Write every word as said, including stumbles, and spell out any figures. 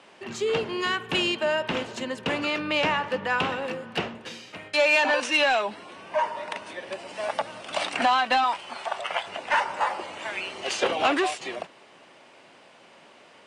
Cheating a fever pitch and it's bringing me out the dark. Yeah, yeah, no Z O. You got a business card? No, I don't. I still don't want to talk to you.